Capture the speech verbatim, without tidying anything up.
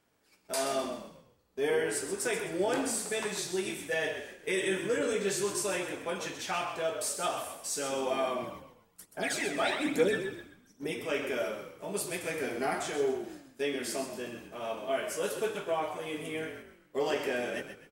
Um, there's, it looks like one spinach leaf that, it, it literally just looks like a bunch of chopped up stuff. So, um, actually it might be good. Make like a, almost make like a nacho thing or something. Um, alright, so let's put the broccoli in here. Or like a,